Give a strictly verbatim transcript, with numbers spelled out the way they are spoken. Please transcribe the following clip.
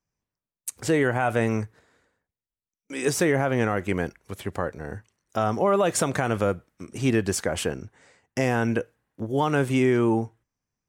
say you're having, say you're having an argument with your partner, um, or like some kind of a heated discussion, and one of you